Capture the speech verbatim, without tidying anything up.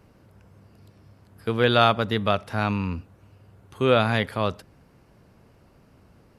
คือเวลาปฏิบัติธรรมเพื่อให้เข้า